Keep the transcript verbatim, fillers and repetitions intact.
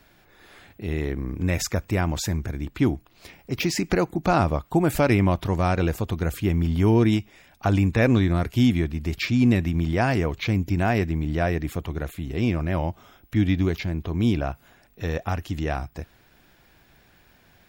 E ne scattiamo sempre di più e ci si preoccupava come faremo a trovare le fotografie migliori all'interno di un archivio di decine di migliaia o centinaia di migliaia di fotografie. Io ne ho più di duecentomila eh, archiviate.